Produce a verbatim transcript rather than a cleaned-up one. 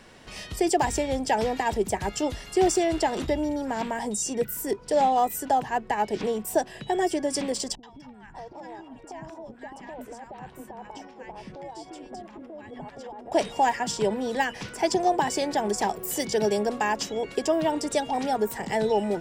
所以就把仙人掌用大腿夹住，结果仙人掌一堆密密麻麻很细的刺，就牢牢刺到他的大腿内侧，让他觉得真的是超痛啊！后来回家后，大家自想把刺拔出来，但是却治不完，让他超崩溃。后来他使用蜜蜡，才成功把仙人掌的小刺整个连根拔出，也终于让这件荒谬的惨案落幕。